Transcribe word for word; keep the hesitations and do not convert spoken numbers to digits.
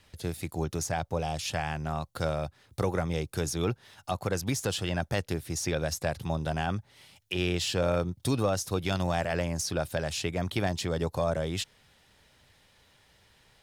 Petőfi kultusz ápolásának programjai közül, akkor az biztos, hogy én a Petőfi szilvesztert mondanám, és uh, tudva azt, hogy január elején szül a feleségem, kíváncsi vagyok arra is,